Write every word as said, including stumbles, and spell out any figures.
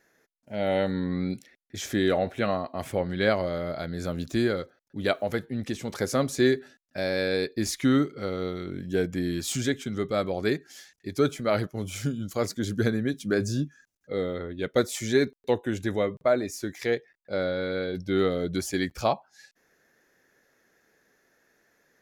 Hem, je fais remplir un un formulaire, heu, à mes invités, heu, où il y a en fait une question très simple, c'est, heu: «Est-ce que, heu, il y a des sujets que tu ne veux pas aborder?» Et toi, tu m'as répondu une phrase que j'ai bien aimée, tu m'as dit, heu: «Il y a pas de sujet tant que je dévoile pas les secrets, heu, de, heu, de Selectra».